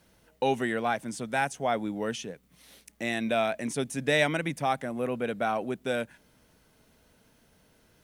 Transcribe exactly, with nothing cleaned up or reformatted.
over your life. And so that's why we worship. And uh, and so today I'm going to be talking a little bit about with the